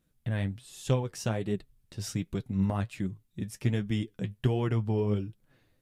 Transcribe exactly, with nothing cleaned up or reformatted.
And I am so excited to sleep with Machu. It's gonna be adorable.